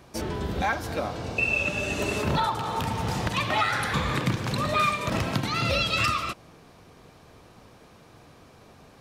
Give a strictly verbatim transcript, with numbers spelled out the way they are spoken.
Ask her.